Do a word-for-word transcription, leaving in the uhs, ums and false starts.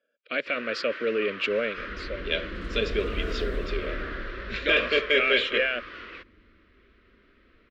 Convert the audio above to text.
I found myself really enjoying it. So. Yeah, it's nice to be able to beat the circle too. Huh? Oh, gosh, yeah.